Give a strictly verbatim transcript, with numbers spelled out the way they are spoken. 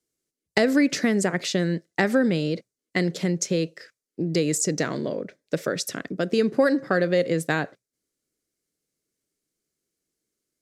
every transaction ever made and can take days to download the first time. But the important part of it is that